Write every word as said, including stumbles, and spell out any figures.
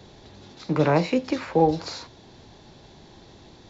гравити фолз